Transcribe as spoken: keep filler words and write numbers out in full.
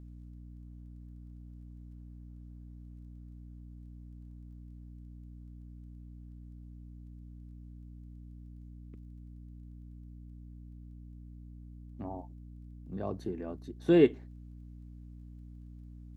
哦，了解了解，所以